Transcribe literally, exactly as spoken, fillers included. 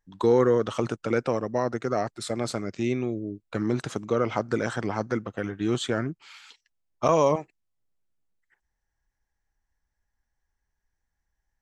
تجارة، دخلت التلاتة ورا بعض كده، قعدت سنة سنتين وكملت في تجارة لحد الآخر، لحد البكالوريوس يعني. اه اه.